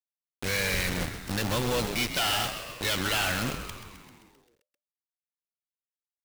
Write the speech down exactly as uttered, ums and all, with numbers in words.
And in the Bhagavad Gita, we have learned